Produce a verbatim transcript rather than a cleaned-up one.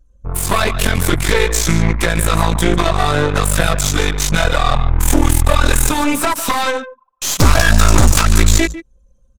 Zweikämpfe, Grätschen, Gänsehaut überall, das Herz schlägt schneller, Fußball ist unser Fall. Schnell, Taktik,